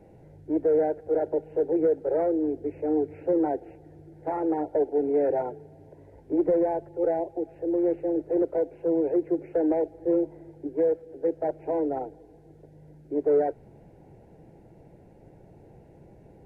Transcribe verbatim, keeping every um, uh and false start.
Idea, która potrzebuje broni, by się utrzymać, sama obumiera. Idea, która utrzymuje się tylko przy użyciu przemocy, jest wypaczona. Idea